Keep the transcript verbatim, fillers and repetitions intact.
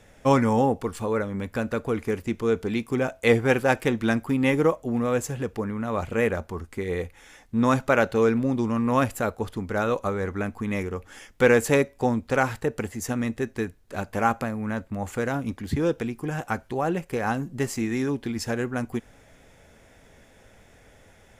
Oh no, por favor, a mí me encanta cualquier tipo de película. Es verdad que el blanco y negro uno a veces le pone una barrera porque no es para todo el mundo, uno no está acostumbrado a ver blanco y negro, pero ese contraste precisamente te atrapa en una atmósfera, inclusive de películas actuales que han decidido utilizar el blanco y negro.